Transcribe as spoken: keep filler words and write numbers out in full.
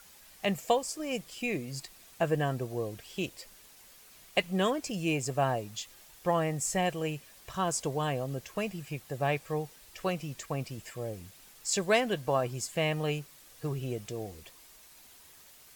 and falsely accused of an underworld hit. At ninety years of age, Brian sadly passed away on the twenty-fifth of April twenty twenty-three, surrounded by his family, who he adored.